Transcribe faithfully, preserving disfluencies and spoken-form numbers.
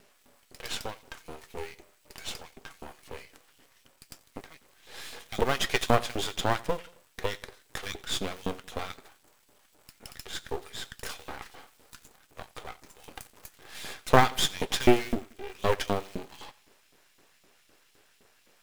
This one, Command V, this one, Command V. Okay. Now the range kit items are titled Kick, Click, Snowboard, Clap. I'll just call this Clap, not Clapboard. Claps need two low tone